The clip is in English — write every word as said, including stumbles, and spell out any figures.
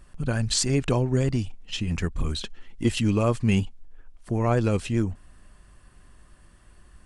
"But I'm saved already," she interposed, "if you love me, for I love you."